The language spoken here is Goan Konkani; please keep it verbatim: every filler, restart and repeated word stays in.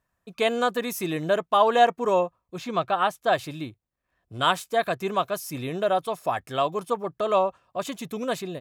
केन्ना तरी सिलिंडर पावल्यार पुरो अशी म्हाका आस्त आशिल्ली. नाश्त्याखातीर म्हाका सिलिंडराचो फाटलाव करचो पडटलो अशें चिंतूंक नाशिल्लें.